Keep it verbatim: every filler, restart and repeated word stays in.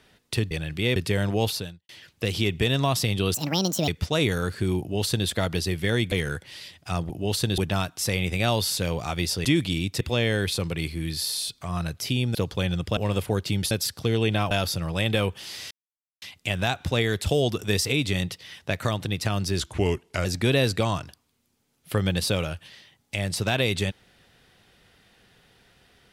to the N B A, but Darren Wolfson, that he had been in Los Angeles and ran into a player who Wolfson described as a very good player. Uh, Wolfson would not say anything else. So obviously Doogie, to player, somebody who's on a team still playing in the play, one of the four teams that's clearly not playoffs in Orlando. And that player told this agent that Karl-Anthony Towns is, quote, as good as gone from Minnesota. And so that agent